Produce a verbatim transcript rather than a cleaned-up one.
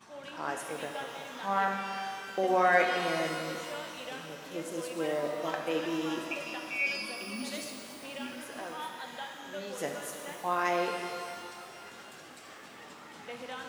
cause irreparable harm, or in, in cases where that baby just of reasons why